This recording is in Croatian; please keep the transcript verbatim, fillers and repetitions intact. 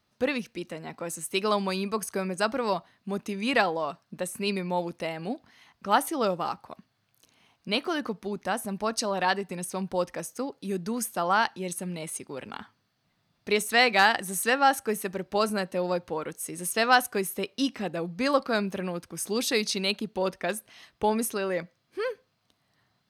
prvih pitanja koja su stigla u moj inbox, koje me zapravo motiviralo da snimim ovu temu, glasilo je ovako. Nekoliko puta sam počela raditi na svom podcastu i odustala jer sam nesigurna. Prije svega, za sve vas koji se prepoznate u ovoj poruci, za sve vas koji ste ikada u bilo kojem trenutku slušajući neki podcast pomislili, hm,